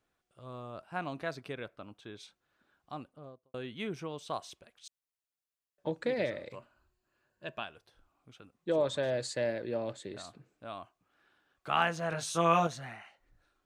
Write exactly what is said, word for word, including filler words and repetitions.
Uh, hän on käsikirjoittanut siis un, uh, Usual Suspects. Okei. Okay. Epäilyt. Se joo, se, se, joo, siis. Joo, joo. Kaiser Soze.